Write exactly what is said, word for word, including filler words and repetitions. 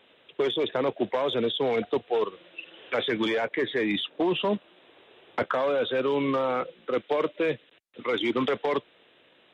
puestos están ocupados en este momento por la seguridad que se dispuso. Acabo de hacer un uh, reporte, recibir un reporte